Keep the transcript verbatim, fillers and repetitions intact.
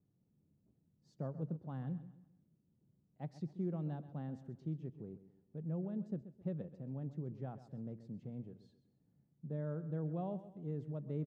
Start with a plan, execute on that plan strategically, but know when to pivot and when to adjust and make some changes. Their, their wealth is what they